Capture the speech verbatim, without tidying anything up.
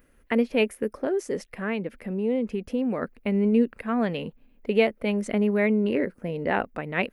And it takes the closest kind of community teamwork in the newt colony to get things anywhere near cleaned up by night.